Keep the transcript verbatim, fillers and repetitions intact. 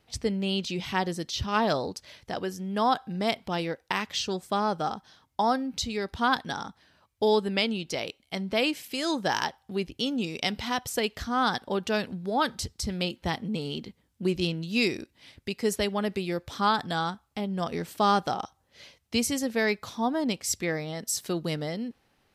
the need you had as a child that was not met by your actual father onto your partner or the menu date, and they feel that within you, and perhaps they can't or don't want to meet that need within you because they want to be your partner and not your father. This is a very common experience for women